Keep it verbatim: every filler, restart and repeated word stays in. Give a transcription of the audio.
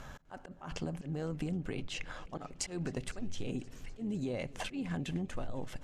at the Battle of the Milvian Bridge on October the twenty-eighth in the year three hundred twelve